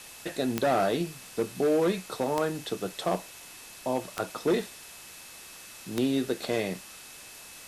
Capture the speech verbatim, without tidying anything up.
Second day, the boy climbed to the top of a cliff near the camp.